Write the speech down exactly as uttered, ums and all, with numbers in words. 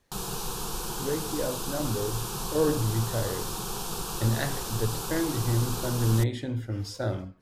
Greatly outnumbered, Ord retired, an act that earned him condemnation from some.